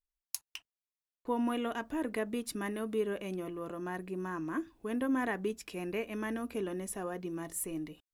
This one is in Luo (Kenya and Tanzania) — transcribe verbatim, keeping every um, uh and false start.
Kuom welo apar gabich mane obiro e nyoluoro margi mama, wendo mar abich kende emane okelone sawadi mar sende.